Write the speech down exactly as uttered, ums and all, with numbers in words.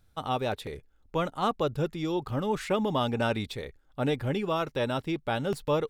આવ્યા છે, પણ આ પદ્ધતિઓ ઘણો શ્રમ માંગનારી છે અને ઘણીવાર તેનાથી પૅનલ્સ પર